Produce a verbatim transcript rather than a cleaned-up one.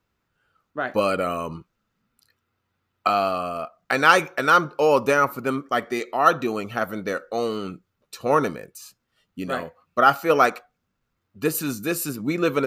Right. But um, uh, and I and I'm all down for them, like they are doing, having their own tournaments, you know. Right. But I feel like this is this is we live in